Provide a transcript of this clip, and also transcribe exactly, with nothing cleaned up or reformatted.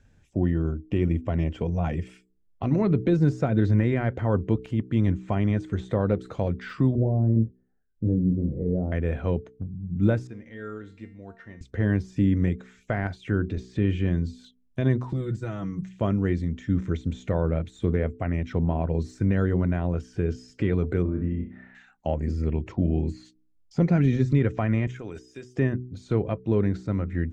for your daily financial life. On more of the business side, there's an A I-powered bookkeeping and finance for startups called TrueWind. They're using A I to help lessen errors, give more transparency, make faster decisions. That includes um, fundraising too for some startups. So they have financial models, scenario analysis, scalability, all these little tools. Sometimes you just need a financial assistant. So uploading some of your